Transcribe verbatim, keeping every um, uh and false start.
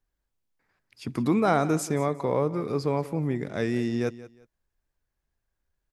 Tipo, do nada, assim, eu acordo, eu sou uma formiga. Aí